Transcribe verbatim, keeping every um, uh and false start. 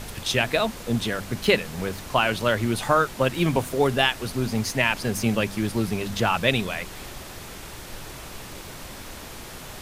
Pacheco and Jerick McKinnon. With Clyde-Helaire, he was hurt, but even before that was losing snaps, and it seemed like he was losing his job anyway.